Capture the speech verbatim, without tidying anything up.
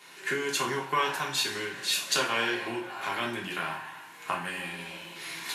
그 정욕과 탐심을 십자가에 못 박았느니라. 아멘.